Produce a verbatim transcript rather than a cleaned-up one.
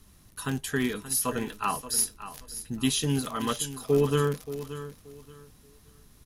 country of the Southern Alps, conditions are much colder